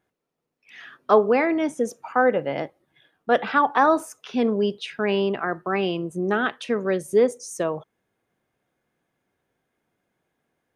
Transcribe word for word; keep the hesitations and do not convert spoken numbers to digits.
Awareness is part of it, but how else can we train our brains not to resist so